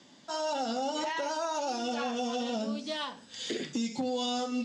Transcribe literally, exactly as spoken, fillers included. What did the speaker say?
Y cuando